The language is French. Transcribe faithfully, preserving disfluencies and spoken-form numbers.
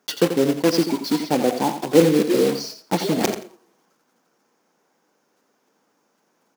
Open consécutif en battant Rodney Earth en finale.